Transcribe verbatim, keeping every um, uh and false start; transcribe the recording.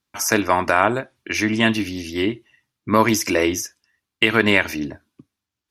Marcel Vandal, Julien Duvivier, Maurice Gleize et René Hervil.